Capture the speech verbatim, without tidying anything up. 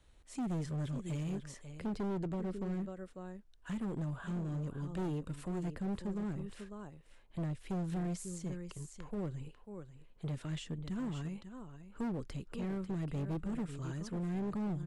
See these little eggs? Continued the butterfly. I don't know how long it will be before they come to life, and I feel very sick and poorly, and if I should die, who will take care of my baby butterflies when I am gone?